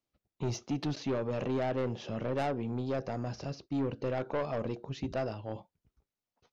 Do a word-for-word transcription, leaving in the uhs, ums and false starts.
Instituzio berriaren sorrera bi mila hamazazpi urterako aurreikusita dago.